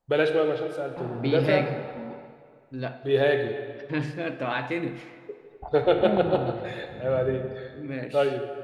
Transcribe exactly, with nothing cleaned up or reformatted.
بلاش بقى عشان سألته مدافع. بيهاجم. ب... لا. بيهاجم. انت وقعتني. عيب عليك. ماشي. طيب